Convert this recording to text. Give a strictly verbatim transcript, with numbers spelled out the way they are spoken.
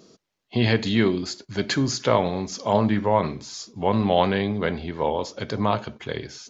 He had used the two stones only once, one morning when he was at a market-place.